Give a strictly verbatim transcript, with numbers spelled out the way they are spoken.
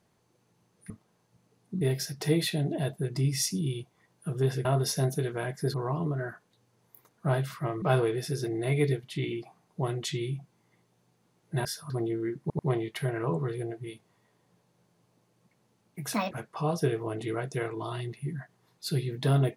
The excitation at the D C of this now the sensitive accelerometer, right from, by the way, this is a negative G, one G. Now so when you when you turn it over, it's going to be excited by positive one G, right? They're aligned here. So you've done a